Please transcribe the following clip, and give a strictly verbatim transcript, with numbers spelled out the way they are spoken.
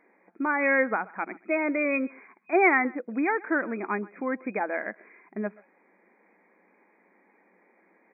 Myers, Last Comic Standing, and we are currently on tour together. And the